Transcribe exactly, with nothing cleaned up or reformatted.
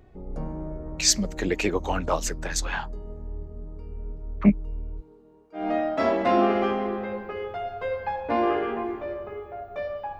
किस्मत के लिखे को कौन डाल सकता है सोया?